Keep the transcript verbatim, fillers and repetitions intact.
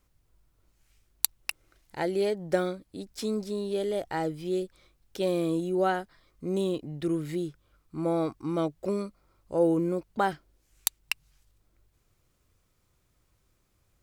Aliye dan ichinjin yɛlɛ avie kɛn yiwa ni druvi mɔ makun ɔwɔ nukpa.